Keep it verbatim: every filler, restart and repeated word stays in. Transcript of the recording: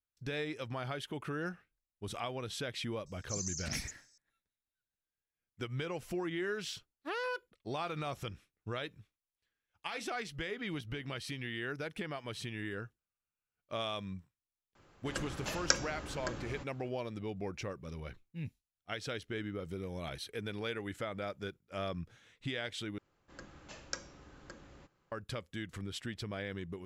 day of my high school career was I Want to Sex You Up by Color Me Badd. The middle four years, a lot of nothing, right? Ice Ice Baby was big my senior year. That came out my senior year, um, which was the first rap song to hit number one on the Billboard chart, by the way. Mm. Ice Ice Baby by Vanilla Ice. And then later we found out that um, he actually was a hard, tough dude from the streets of Miami, but was